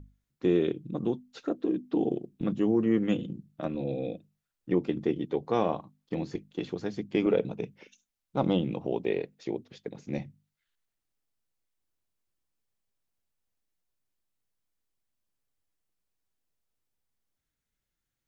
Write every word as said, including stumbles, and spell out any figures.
で、まあ、どっちかというと、まあ、上流メイン、あの、要件定義とか、基本設計、詳細設計ぐらいまでがメインの方で仕事してますね。